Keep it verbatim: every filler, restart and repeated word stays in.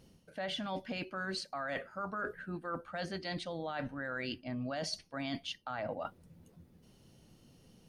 Professional papers are at Herbert Hoover Presidential Library in West Branch, Iowa.